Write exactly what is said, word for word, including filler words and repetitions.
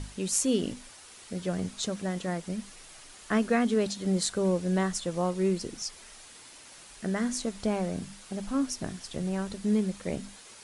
"You see," rejoined Chauvelin dryly, "I graduated in the school of the master of all ruses, a master of daring, and a past master in the art of mimicry.